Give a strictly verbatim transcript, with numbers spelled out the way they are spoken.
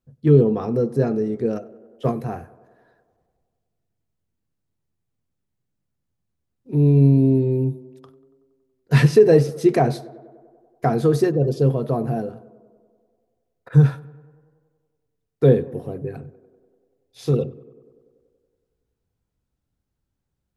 又有忙的这样的一个状态。嗯，现在只感受感受现在的生活状态了。对，不会这样。是。